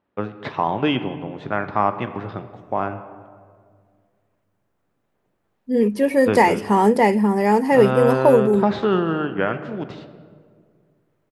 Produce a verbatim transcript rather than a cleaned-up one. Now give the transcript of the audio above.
呃长的一种东西，但是它并不是很宽。嗯，就是对对对，窄长窄长的，然后它有一定的厚呃，度嘛。它是圆柱体。